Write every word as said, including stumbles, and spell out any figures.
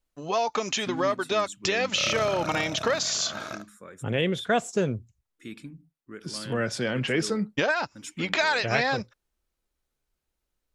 Welcome to the Rubber Duck Dev Show. My name's Chris. My name is Preston. Peaking. This is where I say I'm Jason. Yeah, you got it, exactly. Man.